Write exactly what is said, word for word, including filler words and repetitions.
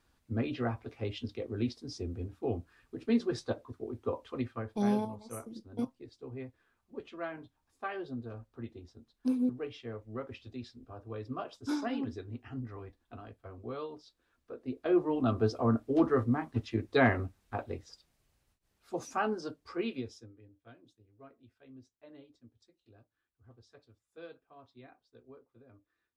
major applications get released in Symbian form, which means we're stuck with what we've got, twenty-five thousand or so apps, and the Nokia still here, which around one thousand are pretty decent. Mm-hmm. The ratio of rubbish to decent, by the way, is much the same as in the Android and iPhone worlds, but the overall numbers are an order of magnitude down, at least. For fans of previous Symbian phones, the rightly famous N eight in particular, who have a set of third-party apps that work for them,